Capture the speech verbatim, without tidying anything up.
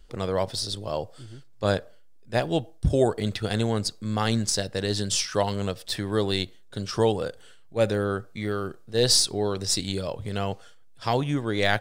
another office as well. Mm-hmm. But that will pour into anyone's mindset that isn't strong enough to really control it, whether you're this or the C E O. You know, how you react